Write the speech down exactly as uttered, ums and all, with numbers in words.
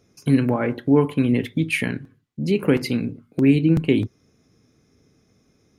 in white working in a kitchen, decorating wedding cake.